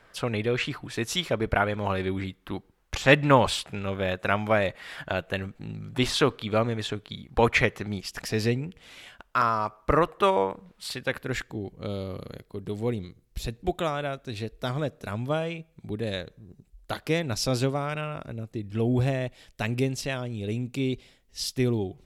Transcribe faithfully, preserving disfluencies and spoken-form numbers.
co nejdelších úsecích, aby právě mohli využít tu přednost nové tramvaje, ten vysoký, velmi vysoký počet míst k sezení. A proto si tak trošku uh, jako dovolím předpokládat, že tahle tramvaj bude také nasazována na ty dlouhé tangenciální linky stylu